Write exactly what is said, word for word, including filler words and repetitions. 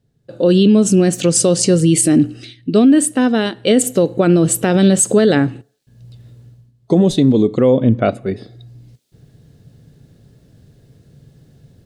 Oímos nuestros socios dicen, ¿dónde estaba esto cuando estaba en la escuela? ¿Cómo se involucró en Pathways?